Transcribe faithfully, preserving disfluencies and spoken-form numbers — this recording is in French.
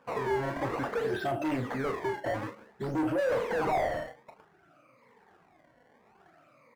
un système de santé et pilote système. Ils devraient comment